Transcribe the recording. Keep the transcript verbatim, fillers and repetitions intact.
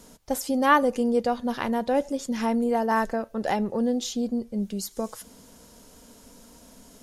Das Finale ging jedoch nach einer deutlichen Heimniederlage und einem Unentschieden in Duisburg.